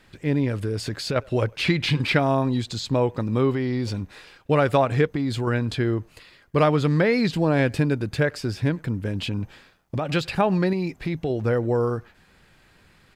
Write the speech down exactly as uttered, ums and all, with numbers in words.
any of this except what Cheech and Chong used to smoke on the movies and what I thought hippies were into. But I was amazed when I attended the Texas Hemp Convention about just how many people there were